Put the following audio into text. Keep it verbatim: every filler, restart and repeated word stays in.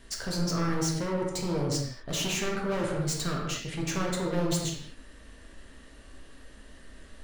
His cousin's eyes fill with tears as she shrank away from his touch. If you tried to arrange the